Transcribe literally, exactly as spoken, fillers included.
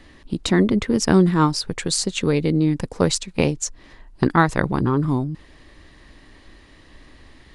He turned into his own house, which was situated near the cloister gates, and Arthur went on home.